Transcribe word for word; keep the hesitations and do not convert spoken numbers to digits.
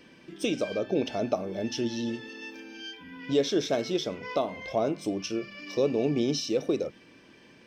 最早的共产党员之一，也是陕西省党团组织和农民协会的